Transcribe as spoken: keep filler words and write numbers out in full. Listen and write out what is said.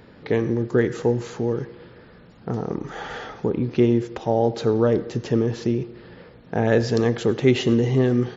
Again, we're grateful for um, what you gave Paul to write to Timothy as an exhortation to him